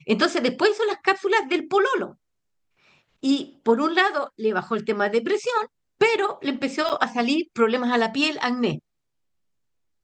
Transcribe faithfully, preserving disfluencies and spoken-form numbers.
Entonces después hizo las cápsulas del pololo. Y por un lado le bajó el tema de depresión, pero le empezó a salir problemas a la piel, acné.